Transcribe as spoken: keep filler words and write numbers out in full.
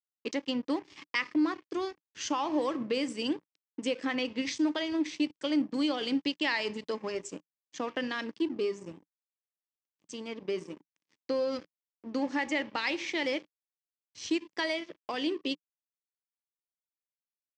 এটা কিন্তু একমাত্র শহর বেজিং যেখানে গ্রীষ্মকালীন এবং শীতকালীন দুই অলিম্পিকে আয়োজিত হয়েছে। শহরটার নাম কি? বেজিং, চীনের বেজিং। তো দু হাজার বাইশ সালের শীতকালের অলিম্পিক